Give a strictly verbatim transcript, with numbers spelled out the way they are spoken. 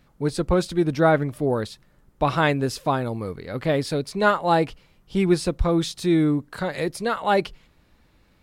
was supposed to be the driving force behind this final movie, okay? So it's not like he was supposed to, it's not like